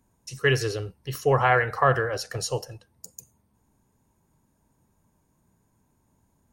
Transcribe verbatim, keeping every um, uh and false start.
criticism before hiring Carter as a consultant.